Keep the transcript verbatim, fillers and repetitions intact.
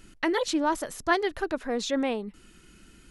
And then she lost that splendid cook of hers, Germaine.